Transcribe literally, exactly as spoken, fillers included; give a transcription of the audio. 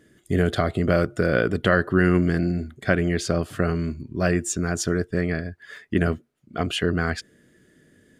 you know, talking about the the dark room and cutting yourself from lights and that sort of thing. I, you know, I'm sure Max